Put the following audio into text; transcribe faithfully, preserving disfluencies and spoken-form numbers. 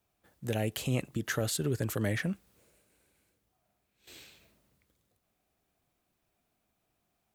that I can't be trusted with information.